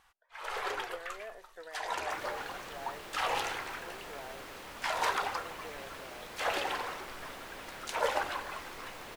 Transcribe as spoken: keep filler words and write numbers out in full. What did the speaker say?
The area is surrounded by Golden Drive, Green Drive, and Jericho.